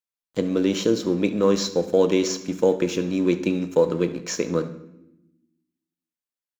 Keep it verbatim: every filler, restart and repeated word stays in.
And Malaysians will make noise for four days before patiently waiting for the next segment.